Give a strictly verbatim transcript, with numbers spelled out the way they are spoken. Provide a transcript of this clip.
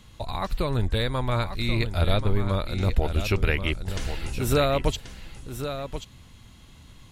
O aktualnim temama i radovima na području Bregi. Za poč... Za poč...